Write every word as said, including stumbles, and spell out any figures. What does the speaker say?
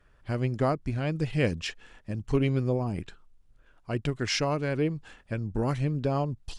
Having got behind the hedge and put him in the light, I took a shot at him and brought him down